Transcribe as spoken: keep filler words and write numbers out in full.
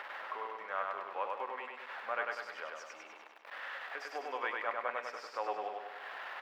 Koordinátor platformy Marek Smižanský. Heslom novej kampane sa stalo